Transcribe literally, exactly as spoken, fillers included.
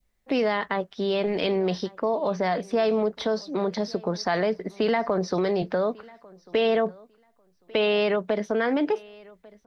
Rápida aquí en, en México, o sea, sí hay muchos, muchas sucursales, sí la consumen y todo, pero, pero personalmente